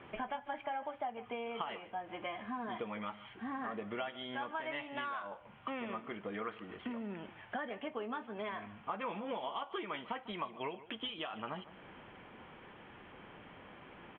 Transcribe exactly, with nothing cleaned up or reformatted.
片っ端から起こしてあげてっていう感じで、はい、いいと思います。なのでブラギに乗ってね、リザをかけまくるとよろしいですよ。ガーディアン結構いますね。あ、でももうあっという間にさっき今ご、ろっぴき、いやななひき。